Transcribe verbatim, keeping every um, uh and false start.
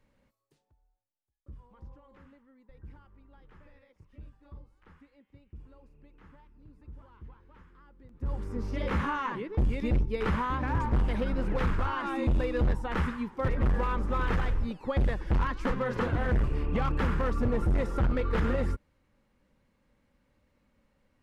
My strong delivery, they copy like FedEx Kinkos. Didn't think flow spit crack music. Why? I've been dope since yay high. Get it, get it, yay high. The haters way by. See later unless I see you first. My rhymes line like the equator. I traverse the earth. Y'all conversing this, this. I make a list.